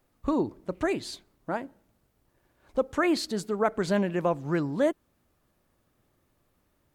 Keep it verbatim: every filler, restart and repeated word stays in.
Who? The priest, right? The priest is the representative of religion.